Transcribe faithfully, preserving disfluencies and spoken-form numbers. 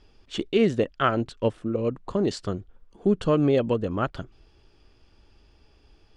She is the aunt of Lord Coniston, who told me about the matter.